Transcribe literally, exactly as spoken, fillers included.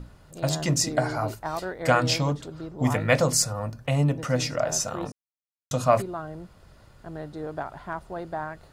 As you can see, I have gunshot with a metal sound and a pressurized sound. I also have I'm going to do about halfway back